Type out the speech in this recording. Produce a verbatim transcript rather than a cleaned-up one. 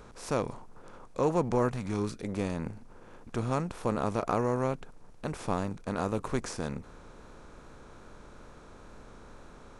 So, overboard he goes again, to hunt for another Ararat and find another quicksand.